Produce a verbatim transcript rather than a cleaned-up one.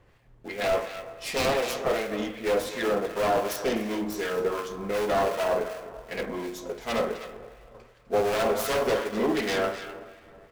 We have channel spreading the E P S here on the brow. This thing moves there. There is no doubt about it, and it moves a ton of it. While we're on the subject of moving air,